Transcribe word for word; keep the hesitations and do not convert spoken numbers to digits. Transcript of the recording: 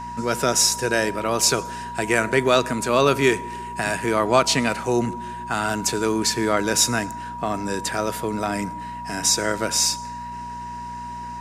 with us today, but also, again, a big welcome to all of you uh, who are watching at home and to those who are listening on the telephone line uh, service.